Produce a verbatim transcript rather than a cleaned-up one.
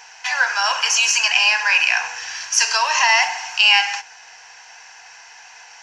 Your remote is using an A M radio, so go ahead and